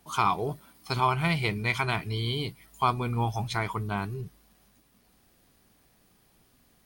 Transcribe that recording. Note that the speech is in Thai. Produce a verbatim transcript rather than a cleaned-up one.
พวกเขาสะท้อนให้เห็นในขณะนี้ความมึนงงของชายคนนั้น